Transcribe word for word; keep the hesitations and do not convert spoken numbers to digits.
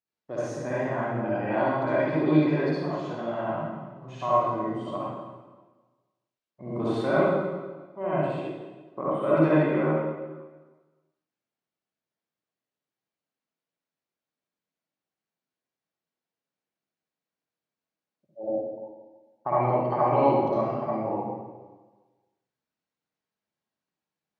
بس فاهم عن يعني هو أنت أكيد قُل لي كده اسمه عشان أنا مش هاعرف أجيبه الصراحة. جوستاف؟ ماشي. طب سؤال تاني كده. آه. حرام حرامبو صح؟ حرامبو.